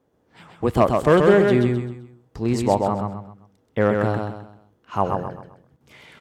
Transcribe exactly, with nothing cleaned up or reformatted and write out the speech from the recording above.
Without further ado, please welcome Erica Howard.